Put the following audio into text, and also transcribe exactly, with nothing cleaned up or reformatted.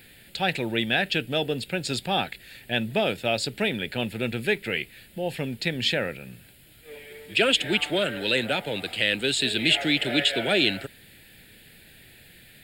title rematch at Melbourne's Princes Park, and both are supremely confident of victory. More from Tim Sheridan. Just which one will end up on the canvas is a mystery to which the weigh-in